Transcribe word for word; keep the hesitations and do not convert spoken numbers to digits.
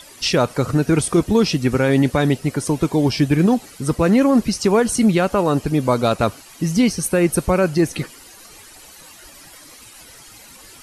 В Чатках на Тверской площади в районе памятника Салтыкову-Щедрину запланирован фестиваль «Семья талантами богата». Здесь состоится парад детских